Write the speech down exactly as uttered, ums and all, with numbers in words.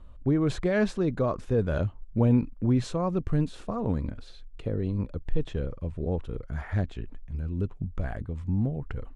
We were scarcely got thither when we saw the prince following us, carrying a pitcher of water, a hatchet, and a little bag of mortar.